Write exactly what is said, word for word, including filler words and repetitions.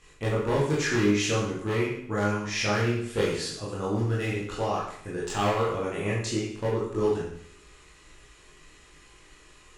and above the tree shone the great, round, shining face of an illuminated clock in the tower of an antique public building.